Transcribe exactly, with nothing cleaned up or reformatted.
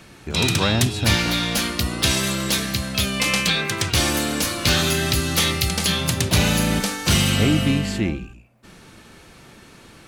由 Brand Central。A B C